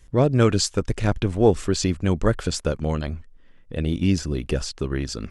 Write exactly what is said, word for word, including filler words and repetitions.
Rod noticed that the captive wolf received no breakfast that morning, and he easily guessed the reason.